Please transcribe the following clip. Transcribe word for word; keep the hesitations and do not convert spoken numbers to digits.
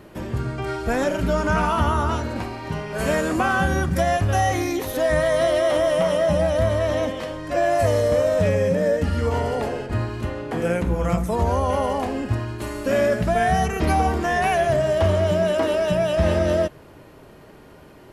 Perdonar el mal que te hice, que yo de corazón te perdoné.